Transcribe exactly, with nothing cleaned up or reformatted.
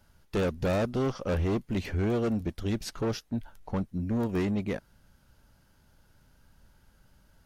Der dadurch erheblich höheren Betriebskosten konnten nur wenige